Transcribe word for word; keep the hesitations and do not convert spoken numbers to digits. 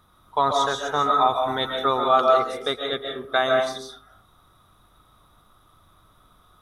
Construction of metro was expected two times.